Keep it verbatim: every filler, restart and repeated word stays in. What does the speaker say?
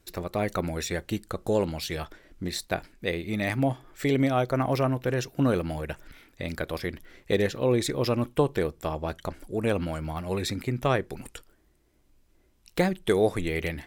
ovat aikamoisia kikkakolmosia, mistä ei Inehmo filmiaikana osannut edes unelmoida, enkä tosin edes olisi osannut toteuttaa, vaikka unelmoimaan olisinkin taipunut. Käyttöohjeiden